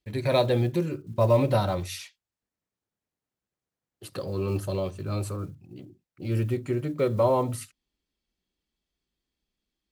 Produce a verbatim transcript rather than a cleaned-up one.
Dedik herhalde müdür babamı da aramış. İşte onun falan filan sonra yürüdük yürüdük ve babam bisiklet